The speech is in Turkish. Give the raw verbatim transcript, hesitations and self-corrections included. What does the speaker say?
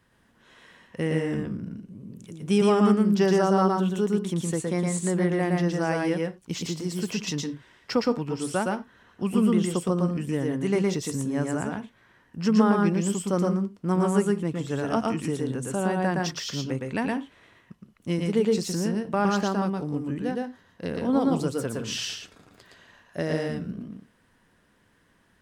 Ee, divanın cezalandırdığı bir kimse kendisine verilen cezayı işlediği suç için çok bulursa uzun bir sopanın üzerine dilekçesini yazar. Cuma günü sultanın namaza gitmek üzere at üzerinde saraydan çıkışını bekler. E, dilekçesini bağışlanmak umuduyla e, ona uzatırmış. E,